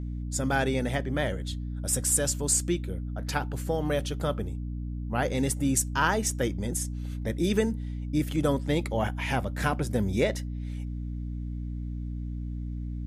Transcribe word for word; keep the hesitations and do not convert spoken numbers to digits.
somebody in a happy marriage, a successful speaker, a top performer at your company, right? And it's these I statements that even if you don't think or have accomplished them yet,